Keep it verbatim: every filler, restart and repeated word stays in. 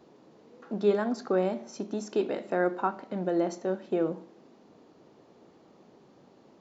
Geylang Square Cityscape At Farrer Park and Balestier Hill